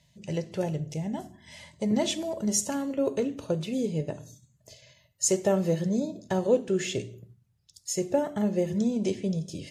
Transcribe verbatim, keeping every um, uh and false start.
التوال متاعنا نجمو نستعملو البرودوي هذا. C'est un vernis à retoucher. C'est pas un vernis définitif.